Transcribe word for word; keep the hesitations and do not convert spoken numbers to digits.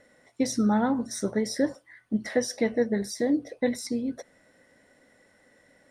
Tis mraw d sḍiset n tfaska tadelsant Ales-iyi-d